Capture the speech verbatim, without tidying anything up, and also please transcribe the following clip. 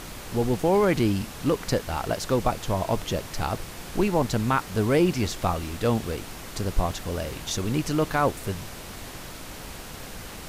Well, we've already looked at that. Let's go back to our Object tab. We want to map the radius value, don't we, to the particle age. So we need to look out for